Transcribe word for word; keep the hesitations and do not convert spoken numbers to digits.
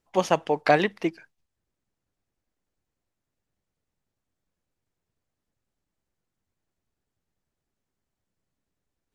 Posapocalíptica.